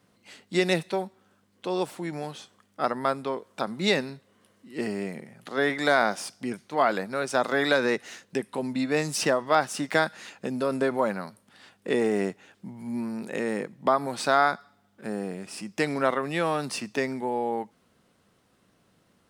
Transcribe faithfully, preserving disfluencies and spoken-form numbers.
Y en esto todos fuimos armando también eh, reglas virtuales, ¿no? Esa regla de, de convivencia básica en donde, bueno, eh, eh, vamos a, eh, si tengo una reunión, si tengo